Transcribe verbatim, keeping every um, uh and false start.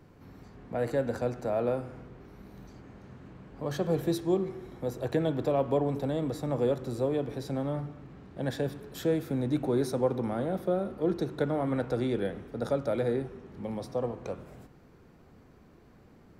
بعد كده دخلت على هو شبه الفيسبول بس اكنك بتلعب بار وانت نايم، بس انا غيرت الزاويه بحيث ان انا انا شايف شايف ان دي كويسه برضو معايا، فقلت كنوع من التغيير يعني، فدخلت عليها ايه بالمسطره والكابل.